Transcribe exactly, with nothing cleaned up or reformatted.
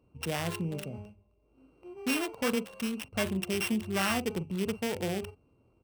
jazz music. He recorded Steve's presentations live at the beautiful old